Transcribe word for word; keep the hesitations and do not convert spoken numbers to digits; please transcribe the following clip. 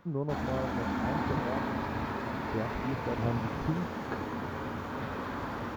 Nur noch mal eine Einzelheiten. Ja, hier haben die Kings.